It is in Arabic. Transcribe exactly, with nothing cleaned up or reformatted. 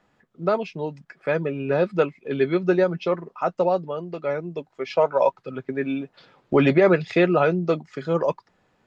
ده مش نضج، فاهم؟ اللي هيفضل اللي بيفضل يعمل شر حتى بعد ما ينضج هينضج في شر اكتر، لكن اللي واللي بيعمل خير اللي هينضج في خير اكتر.